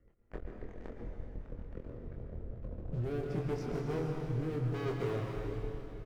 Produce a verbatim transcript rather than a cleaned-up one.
Я тебе сказал, не добро.